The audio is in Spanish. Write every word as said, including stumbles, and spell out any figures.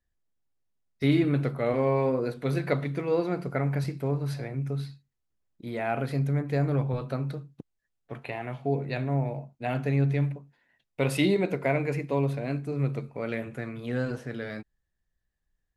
Sí, me tocó, después del capítulo dos me tocaron casi todos los eventos y ya recientemente ya no lo juego tanto porque ya no juego, ya no, ya no he tenido tiempo. Pero sí, me tocaron casi todos los eventos, me tocó el evento de Midas, el evento